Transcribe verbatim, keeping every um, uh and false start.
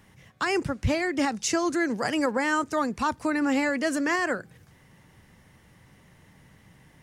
I am prepared to have children running around, throwing popcorn in my hair. It doesn't matter.